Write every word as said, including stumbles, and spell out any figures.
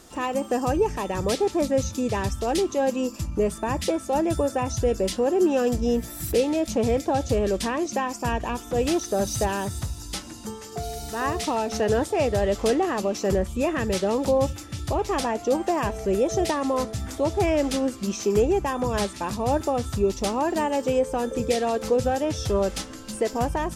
تعرفه‌های خدمات پزشکی در سال جاری نسبت به سال گذشته به طور میانگین بین چهل تا چهل و پنج درصد افزایش داشته است. و کارشناس اداره کل هواشناسی همدان گفت با توجه به افزایش دما، صبح امروز بیشینه دما از بهار با سی و چهار درجه سانتیگراد گزارش شد. سپاس از